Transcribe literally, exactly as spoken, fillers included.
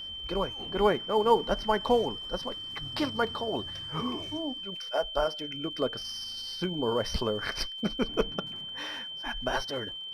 Get away! Get away! No, no! That's my coal! That's my... Killed my coal! You fat bastard! You look like a sumo wrestler! Fat bastard!